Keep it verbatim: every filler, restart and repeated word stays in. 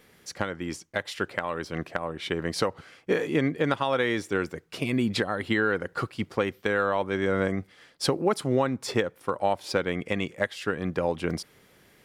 It's kind of these extra calories and calorie shaving. So in, in the holidays, there's the candy jar here, the cookie plate there, all the other thing. So what's one tip for offsetting any extra indulgence?